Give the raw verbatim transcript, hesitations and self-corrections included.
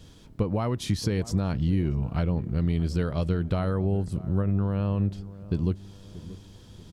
But why would she say it's not you? I don't, I mean, is there other dire wolves running around that look